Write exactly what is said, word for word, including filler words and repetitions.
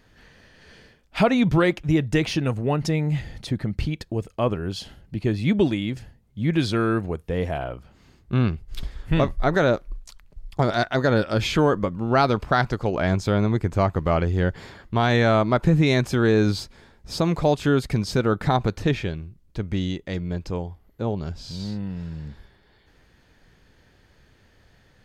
How do you break the addiction of wanting to compete with others because you believe you deserve what they have? Mm. Hmm. I've, I've got a, I've got a, a short but rather practical answer, and then we can talk about it here. My uh, my pithy answer is: some cultures consider competition to be a mental illness. Mm.